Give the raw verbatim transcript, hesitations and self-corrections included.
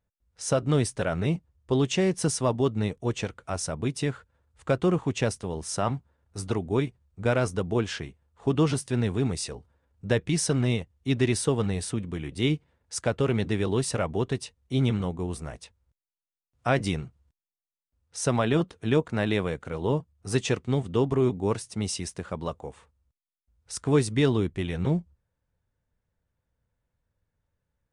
С одной стороны, получается свободный очерк о событиях, в которых участвовал сам, с другой — гораздо больший, художественный вымысел, дописанные и дорисованные судьбы людей, с которыми довелось работать и немного узнать. один. Самолет лег на левое крыло, зачерпнув добрую горсть мясистых облаков. Сквозь белую пелену